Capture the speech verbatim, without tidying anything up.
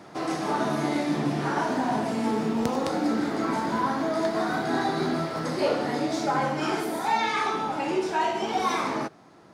Okay, can you try this?